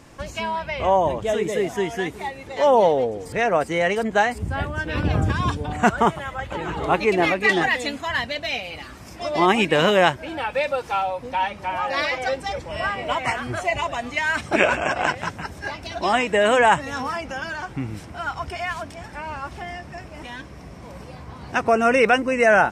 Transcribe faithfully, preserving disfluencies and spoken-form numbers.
哦，水水水水，哦，遐偌济啊？你敢唔知？唔知我呢？要紧啦，要紧啦。千块来买买啦。欢喜就好啦。你若买无够，加加。老板，谢老板家。欢喜就好啦。欢喜就好啦。嗯。呃 ，OK 啊 ，OK 啊 ，OK OK。啊，关好你办几条啦？